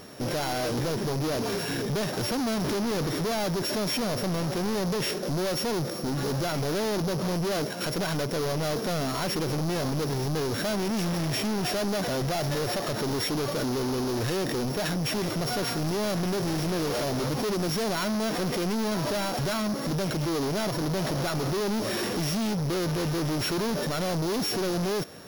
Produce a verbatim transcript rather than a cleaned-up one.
نتاع وزارة الأوديان به ثم إمكانية بطبيعة ديكستنسيون ثم إمكانية باش مواصلة الدعم هذا البنك مونديال خاطر احنا توا نعطينا عشرة بالمئة من هذا الجمال الخامي نجم نمشيو إن شاء الله بعد موافقة الهياكل نتاعها نمشيو ل خمسطاش بالمئة من هذا الجمال الخامي وبالتالي مازال عندنا إمكانية نتاع دعم البنك الدولي. نعرف البنك الدعم الدولي يجيب بشروط معناها ميسرة وميسرة